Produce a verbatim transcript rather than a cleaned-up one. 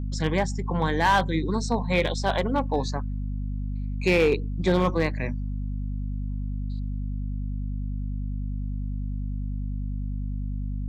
se le veía así como al lado y unas ojeras, o sea, era una cosa que yo no lo podía creer.